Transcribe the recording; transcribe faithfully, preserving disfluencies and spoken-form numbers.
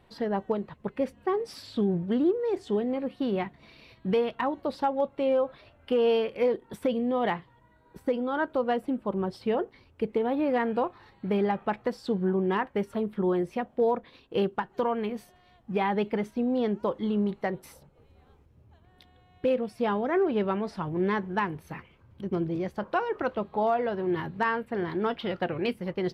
se da cuenta, porque es tan sublime su energía de autosaboteo que eh, se ignora, se ignora toda esa información que te va llegando de la parte sublunar, de esa influencia por eh, patrones ya de crecimiento limitantes. Pero si ahora lo llevamos a una danza, de donde ya está todo el protocolo de una danza en la noche, ya te reuniste, ya tienes